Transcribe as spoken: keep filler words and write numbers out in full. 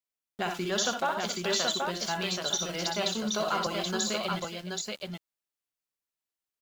La filósofa expresa su pensamiento sobre este asunto apoyándose en el